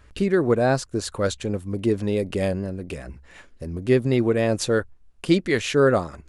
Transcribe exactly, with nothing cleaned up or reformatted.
Peter would ask this question of McGivney again and again, and McGivney would answer, "Keep your shirt on."